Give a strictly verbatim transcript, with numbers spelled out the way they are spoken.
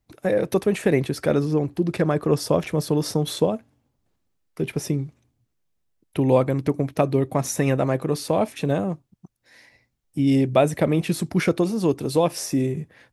É totalmente diferente. Os caras usam tudo que é Microsoft, uma solução só. Então, tipo assim, tu loga no teu computador com a senha da Microsoft, né? E basicamente isso puxa todas as outras. Office,